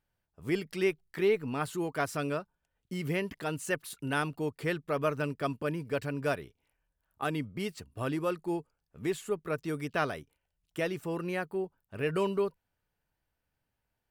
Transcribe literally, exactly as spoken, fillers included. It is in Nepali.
विल्कले क्रेग मासुओकासँग इभेन्ट कन्सेप्ट्स नामको खेल प्रवर्द्धन कम्पनी गठन गरे अनि बिच भलिबलको विश्व प्रतियोगितालाई क्यालिफोर्नियाको रेडोन्डो